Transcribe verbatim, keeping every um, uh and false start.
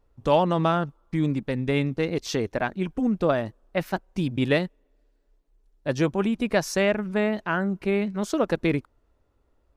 autonoma, più indipendente, eccetera. Il punto è, è fattibile? La geopolitica serve anche non solo a capire